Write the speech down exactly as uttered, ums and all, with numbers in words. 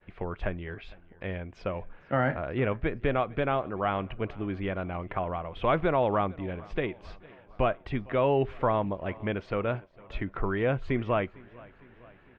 for ten years. And so, all right. uh, you know, been, been out, been out and around, went to Louisiana, now in Colorado. So I've been all around the United States. But to go from, like, Minnesota to Korea seems like